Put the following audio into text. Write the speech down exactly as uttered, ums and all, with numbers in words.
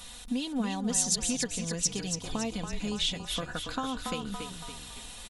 Meanwhile, Missus Peterkin was getting quite impatient for her coffee.